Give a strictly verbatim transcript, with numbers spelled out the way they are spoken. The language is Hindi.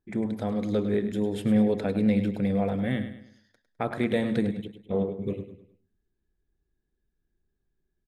एटीट्यूड था, मतलब ये जो उसमें वो था कि नहीं झुकने वाला मैं, आखिरी टाइम तक नहीं झुका वो बिल्कुल।